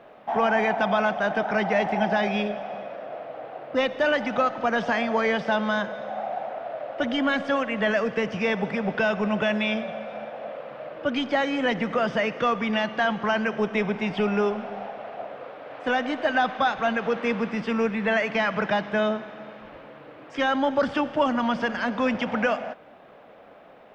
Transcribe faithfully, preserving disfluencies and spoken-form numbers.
keluarga tabalat atau kerajaan Singasari. Betalah juga kepada saing waya sama. Pergi masuk di dalam hutan cerai Bukit Buka Gunung Gane. Pergi carilah juga seekor binatang pelanduk putih-putih sulung. Selagi tak dapat pelanduk putih-putih sulung di dalam ikan berkata, "Kamu bersumpah nama San Agung Cipedok